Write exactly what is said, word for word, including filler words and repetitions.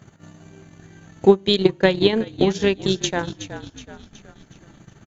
купили кайен у жекича